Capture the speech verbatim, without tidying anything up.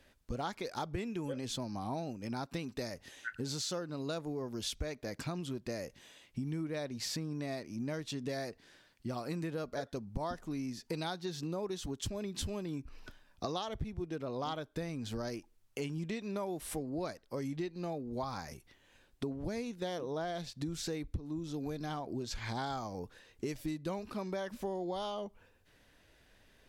But I could, I've been doing this on my own, and I think that there's a certain level of respect that comes with that. He knew that, he seen that, he nurtured that. Y'all ended up at the Barclays, and I just noticed with twenty twenty, a lot of people did a lot of things, right? And you didn't know for what, or you didn't know why. The way that last Duce Palooza went out was how, if it don't come back for a while,